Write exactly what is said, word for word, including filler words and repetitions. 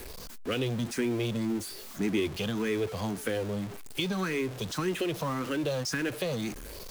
running between meetings, maybe a getaway with the whole family. Either way, the twenty twenty-four Hyundai Santa Fe